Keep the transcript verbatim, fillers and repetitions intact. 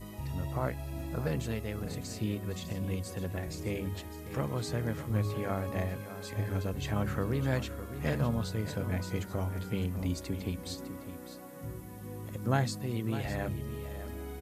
them apart. Eventually they would succeed, which then leads to the backstage promo segment from F T R that basically calls out the challenge for a rematch and almost leads to a backstage brawl between these two teams. And lastly we have